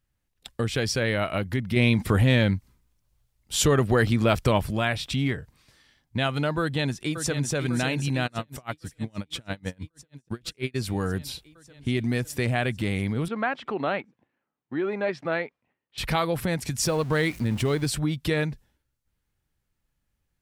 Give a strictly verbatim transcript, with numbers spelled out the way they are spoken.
or should I say a, a good game for him, sort of where he left off last year. Now, the number again is eight seven seven, nine nine on Fox if you want to chime in. Rich ate his words. He admits they had a game. It was a magical night. Really nice night. Chicago fans could celebrate and enjoy this weekend.